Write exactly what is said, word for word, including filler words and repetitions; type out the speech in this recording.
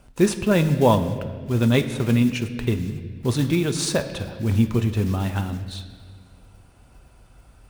This plain wand, with an eighth of an inch of pin, was indeed a sceptre when he put it in my hands.